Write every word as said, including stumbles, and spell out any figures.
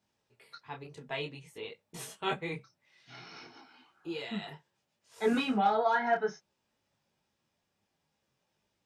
having to babysit. So, yeah. And meanwhile, I have a